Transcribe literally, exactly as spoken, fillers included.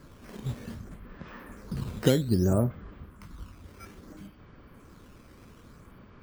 Как дела?